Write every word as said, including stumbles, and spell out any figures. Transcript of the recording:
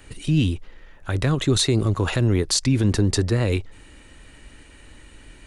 E. I doubt you're seeing Uncle Henry at Steventon today.